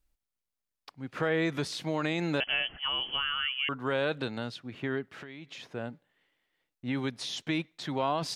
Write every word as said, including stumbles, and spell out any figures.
We pray this morning that word read and as we hear it preached, that you would speak to us